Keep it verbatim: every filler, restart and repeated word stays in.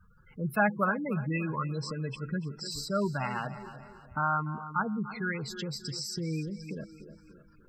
In fact, what I may do on this image, because it's so bad, um, I'd be curious just to see, let's get up here.